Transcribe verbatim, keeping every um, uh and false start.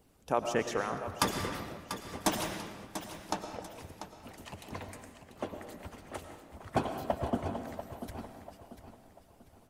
Tub shakes around.